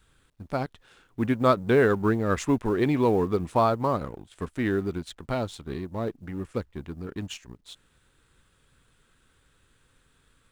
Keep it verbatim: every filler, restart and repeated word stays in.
In fact, we did not dare bring our swooper any lower than five miles, for fear that its capacity might be reflected in their instruments.